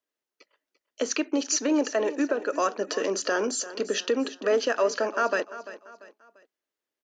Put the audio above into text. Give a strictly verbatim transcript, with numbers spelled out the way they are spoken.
Es gibt nicht zwingend eine übergeordnete Instanz, die bestimmt, welcher Ausgang arbeiten muss.